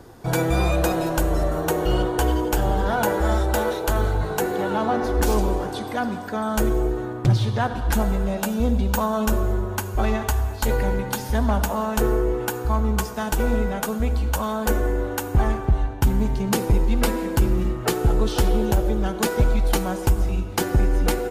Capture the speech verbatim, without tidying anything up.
Girl, I want to go, but you got me coming. I should have be coming early in the morning. Oh yeah, she can make you send my money. Call me Mister Bean, I go make you on. Give me, give me, baby, make you give me. I go show you loving, I go take you to my city.